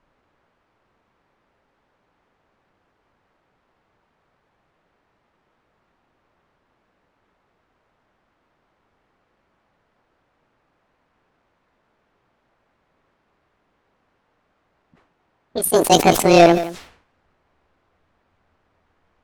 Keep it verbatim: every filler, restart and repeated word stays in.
Kesinlikle katılıyorum.